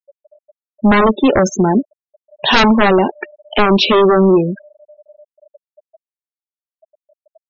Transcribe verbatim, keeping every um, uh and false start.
Maliki Osman, Tham Hoa Lak, and Chae Won Yin.